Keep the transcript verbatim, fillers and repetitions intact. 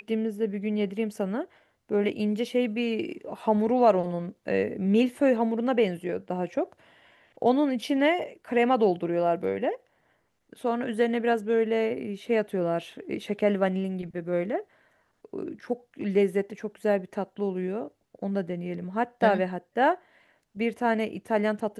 gittiğimizde bir gün yedireyim sana. Böyle ince şey bir hamuru var onun. E, milföy hamuruna benziyor daha çok. Onun içine krema dolduruyorlar böyle. Sonra üzerine biraz böyle şey atıyorlar. e, Şekerli vanilin gibi böyle. E, Çok lezzetli, çok güzel bir tatlı oluyor. Onu da deneyelim. Hatta Evet. ve hatta bir tane İtalyan tatlı